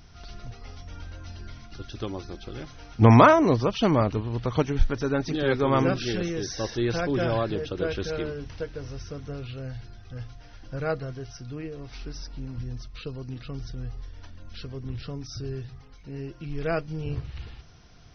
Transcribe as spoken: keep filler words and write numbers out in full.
To czy to ma znaczenie? No ma, no zawsze ma, to, bo to chodzi w precedencji, nie, którego mam... Zawsze jest, jest, to jest taka, współdziałanie przede taka, wszystkim. Taka zasada, że Rada decyduje o wszystkim, więc przewodniczący, przewodniczący i radni